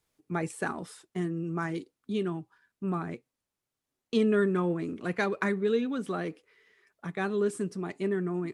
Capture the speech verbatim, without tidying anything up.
myself and my, you know, my inner knowing. Like I, I really was like, I got to listen to my inner knowing.